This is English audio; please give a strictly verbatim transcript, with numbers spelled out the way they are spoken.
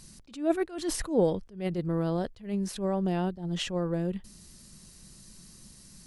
Did you ever go to school? Demanded Marilla, turning the Sorrel Mare down the shore road.